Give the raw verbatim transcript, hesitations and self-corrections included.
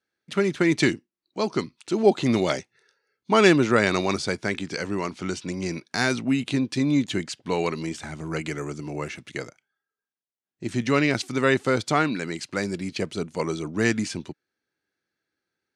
twenty twenty-two. Welcome to Walking the Way. My name is Ray, and I want to say thank you to everyone for listening in as we continue to explore what it means to have a regular rhythm of worship together. If you're joining us for the very first time, let me explain that each episode follows a really simple